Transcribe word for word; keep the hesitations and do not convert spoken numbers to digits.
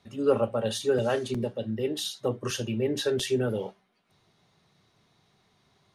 Operatiu de reparació de danys independents del procediment sancionador.